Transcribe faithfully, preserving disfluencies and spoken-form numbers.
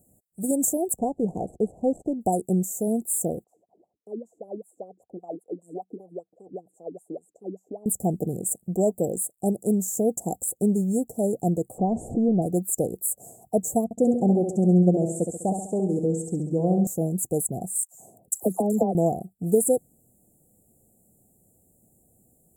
The Insurance Coffee House is hosted by Insurance Search, insurance companies, brokers, and insurtechs in the U K and across the United States, attracting and retaining the most successful leaders to your insurance business. To find out more, visit